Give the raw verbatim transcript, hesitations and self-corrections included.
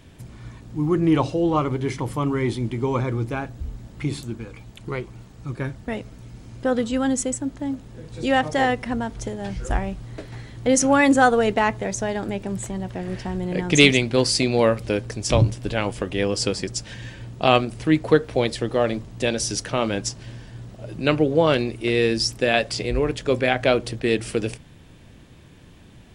We wouldn't need a whole lot of additional fundraising to go ahead with that piece of the bid. Right. Okay. Right. Bill, did you want to say something? Just you have to come up to the, sure. Sorry. I just Warren's all the way back there, so I don't make him stand up every time and announce. Uh, good evening. Bill Seymour, the consultant to the town for Gale Associates. Um, three quick points regarding Dennis's comments. Uh, number one is that in order to go back out to bid for the